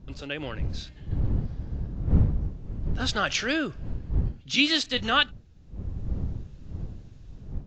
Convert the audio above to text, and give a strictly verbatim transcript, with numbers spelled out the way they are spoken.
on Sunday mornings. That's not true. Jesus did not